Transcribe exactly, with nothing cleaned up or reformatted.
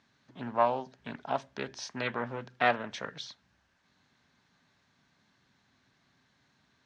involved in Offbeat's neighborhood adventures.